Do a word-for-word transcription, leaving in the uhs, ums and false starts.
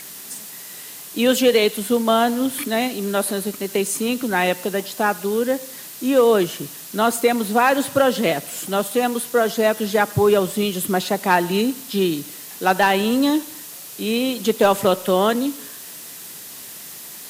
E os direitos humanos, né, em mil novecentos e oitenta e cinco, na época da ditadura, e hoje nós temos vários projetos. Nós temos projetos de apoio aos índios Machacali, de Ladainha e de Teoflotone.